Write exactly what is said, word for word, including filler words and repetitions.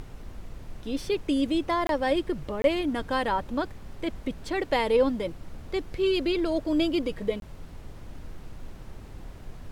किश टीवी धारावाहिक बड़े नकारात्मक ते पिच्छड़ पैरे होंदे न ते फ्ही बी लोक उ'नें गी दिखदे न।